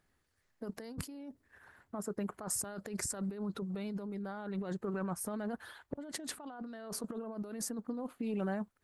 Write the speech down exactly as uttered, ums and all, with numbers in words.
Eu tenho que, nossa, eu tenho que passar, eu tenho que saber muito bem dominar a linguagem de programação, né? Como eu já tinha te falado, né? Eu sou programador e ensino para o meu filho, né?